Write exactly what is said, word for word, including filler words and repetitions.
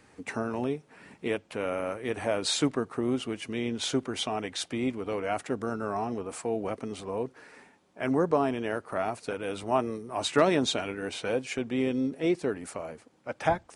internally. It, uh, it has super cruise, which means supersonic speed without afterburner on, with a full weapons load. And we're buying an aircraft that, as one Australian senator said, should be an A thirty-five, attack